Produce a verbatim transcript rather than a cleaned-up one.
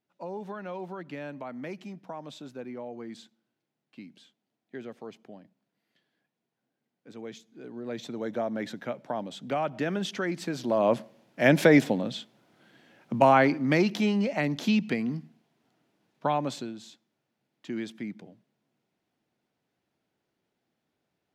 over and over again by making promises that he always keeps. Here's our first point as it relates to the way God makes a promise. God demonstrates his love and faithfulness by making and keeping promises to his people.